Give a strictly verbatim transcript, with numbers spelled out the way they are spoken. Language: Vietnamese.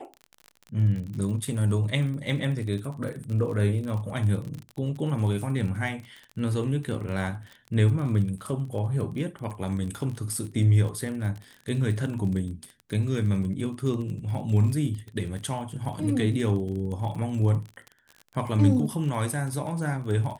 Ừ, đúng chị nói đúng, em em em thấy cái góc độ độ đấy nó cũng ảnh hưởng, cũng cũng là một cái quan điểm hay. Nó giống như kiểu là nếu mà mình không có hiểu biết hoặc là mình không thực sự tìm hiểu xem là cái người thân của mình, cái người mà mình yêu thương họ muốn gì để mà cho họ những cái Ừ, điều họ mong muốn, hoặc là mình cũng ừ, không nói ra rõ ra với họ